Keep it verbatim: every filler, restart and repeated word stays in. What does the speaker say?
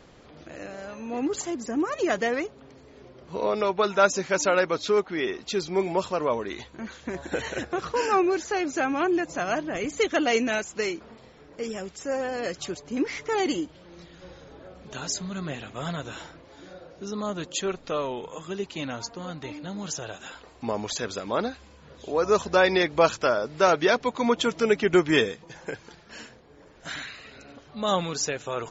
مامور صاحب زمان یادوي؟ هو نو بل داسې ښه سړی به څوک وي چې زموږ مخ ور واوړي. خو مامور صاحب زمان له سهار راهیسې غلی ناست دی، یو څه چورتي ښکاري. دا څومره مهربانه ده، زما د چرت او غلي کېناستو اندېښنه هم ورسره ده. مامور صاحب زمانه و د خدای نیکبخته، دا بیا په کومو چرتونو کې ډوبې؟ مامور صاحب فاروق